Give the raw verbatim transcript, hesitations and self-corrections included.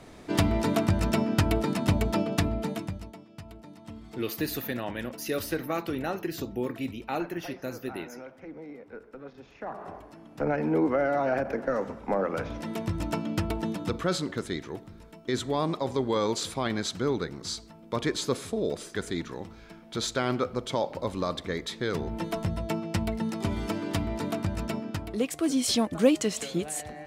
Lo stesso fenomeno si è osservato in altri sobborghi di altre città svedesi. The present cathedral is one of the world's finest buildings, but it's the fourth cathedral to stand at the top of Ludgate Hill. L'exposition Greatest Hits